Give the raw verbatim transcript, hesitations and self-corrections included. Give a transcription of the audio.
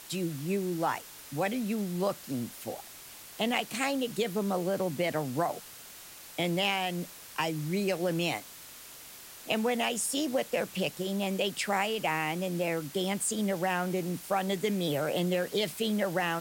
do you like? What are you looking for? And I kind of give them a little bit of rope. And then I reel them in. And when I see what they're picking and they try it on and they're dancing around in front of the mirror and they're iffing around,